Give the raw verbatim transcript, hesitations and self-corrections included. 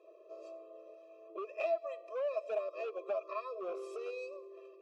With every breath that I'm able, God, I will sing